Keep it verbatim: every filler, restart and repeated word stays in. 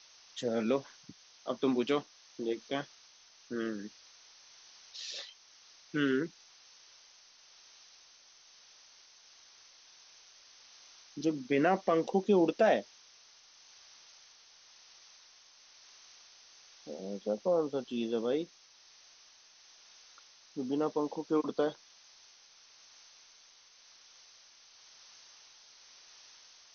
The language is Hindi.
चलो, अब तुम पूछो, देखते हैं। हम्म। हम्म। जो बिना पंखों के उड़ता है, ऐसा कौन सा चीज है भाई जो बिना पंखों के उड़ता है?